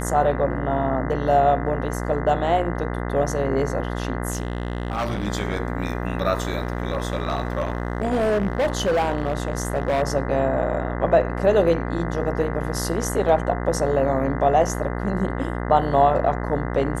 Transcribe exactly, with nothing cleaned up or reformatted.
iniziare con uh, del buon riscaldamento e tutta una serie di esercizi. Ah, lui dice che un braccio diventa più grosso dell'altro? Eh, un po' ce l'hanno, cioè sta cosa che... Vabbè, credo che i giocatori professionisti in realtà poi si allenano in palestra e quindi vanno a, a compensare